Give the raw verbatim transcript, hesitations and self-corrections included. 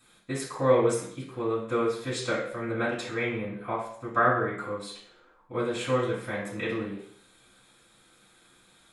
This coral was the equal of those fished up from the Mediterranean off the Barbary coast or the shores of France and Italy.